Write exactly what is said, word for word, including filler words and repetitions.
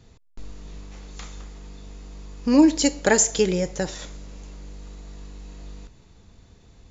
мультик про скелетов